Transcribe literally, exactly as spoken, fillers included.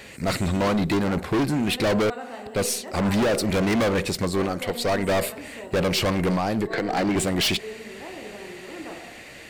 nach neuen Ideen und Impulsen. Ich glaube, das haben wir als Unternehmer, wenn ich das mal so in einem Topf sagen darf, ja dann schon gemein. Wir können einiges an Geschichten